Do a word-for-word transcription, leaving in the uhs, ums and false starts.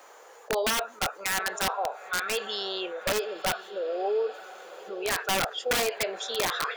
กลัวว่าแบบงานมันจะออกมาไม่ดีหนูก็แบบหนูหนูอยากจะแบบช่วยเต็มที่อะค่ะ